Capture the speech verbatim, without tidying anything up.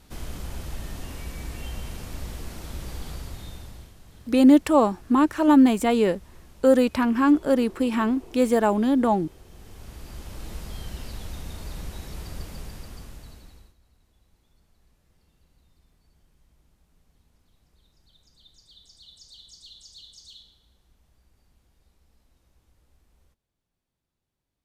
बेनोथ' मा खालामनाय जायो, ओरै थांहां ओरै फैहां गेजेरावनो दं।